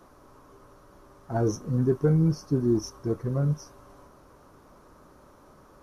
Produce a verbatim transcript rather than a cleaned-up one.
As independent studies document.